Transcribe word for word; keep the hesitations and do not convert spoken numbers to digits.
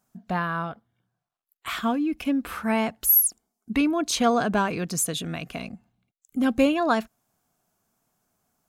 about how you can perhaps be more chill about your decision making. Now, being a life